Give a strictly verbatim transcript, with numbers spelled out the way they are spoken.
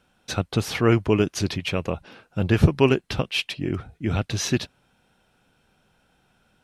had to throw bullets at each other, and if a bullet touched you, you had to sit